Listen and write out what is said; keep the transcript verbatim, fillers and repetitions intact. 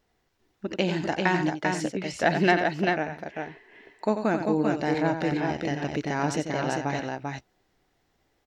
Mutta eihän tämä ääni tässä yhtään näräpärää. Koko ajan kuuluu jotain rapinaa, että pitää asetella ja vaihtaa.